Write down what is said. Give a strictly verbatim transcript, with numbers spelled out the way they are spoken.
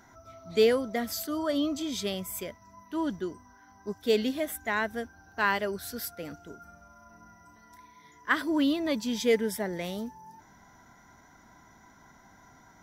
deu da sua indigência tudo o que lhe restava para o sustento. A ruína de Jerusalém